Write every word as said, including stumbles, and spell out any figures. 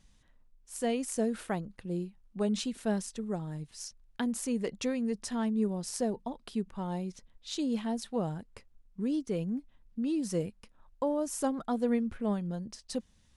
Say so frankly when she first arrives, and see that during the time you are so occupied, she has work, reading, music, or some other employment to